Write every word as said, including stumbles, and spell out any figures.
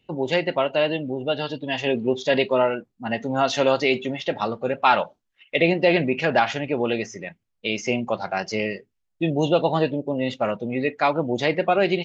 তো বোঝাইতে পারো, তাহলে তুমি বুঝবা যে হচ্ছে তুমি আসলে গ্রুপ স্টাডি করার মানে তুমি আসলে হচ্ছে এই জিনিসটা ভালো করে পারো। এটা কিন্তু একজন বিখ্যাত দার্শনিকে বলে গেছিলেন এই সেম কথাটা, যে তুমি বুঝবা কখন যে তুমি কোন জিনিস পারো, তুমি যদি কাউকে বুঝাইতে পারো এই জিনিস